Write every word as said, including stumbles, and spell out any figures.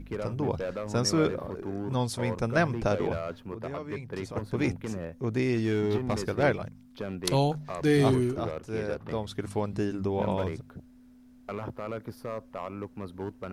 Ändå. Sen så någon som vi inte har nämnt här då, och det har vi inte svart på vitt, och det är ju Pascal Wehrlein. Ja, det är ju att, att de skulle få en deal då av